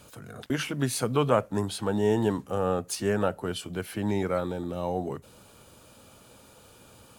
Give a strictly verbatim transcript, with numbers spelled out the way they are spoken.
Išli bi sa dodatnim smanjenjem uh, cijena koje su definirane na ovoj